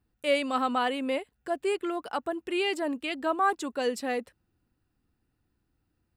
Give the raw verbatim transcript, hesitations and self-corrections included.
एहि महामारीमे कतेक लोक अपन प्रियजनकेँ गमा चुकल छथि।